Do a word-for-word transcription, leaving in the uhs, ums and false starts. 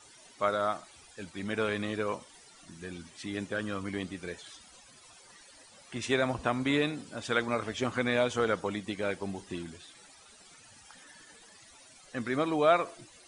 para el primero de enero del siguiente año dos mil veintitrés. Quisiéramos también hacer alguna reflexión general sobre la política de combustibles. En primer lugar,